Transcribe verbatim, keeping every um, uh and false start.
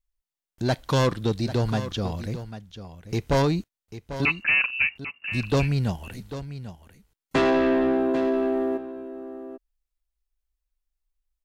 l'accordo di Do maggiore, di Do maggiore e poi, e poi di Do minore, di Do minore.